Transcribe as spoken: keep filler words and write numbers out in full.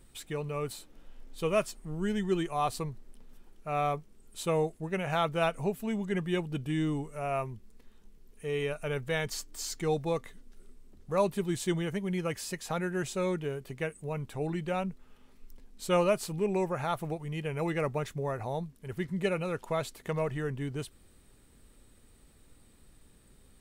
skill notes. So that's really, really awesome. Uh, so we're going to have that. Hopefully we're going to be able to do um, a, an advanced skill book relatively soon. We, I think we need like six hundred or so to, to get one totally done. So that's a little over half of what we need. I know we got a bunch more at home. And if we can get another quest to come out here and do this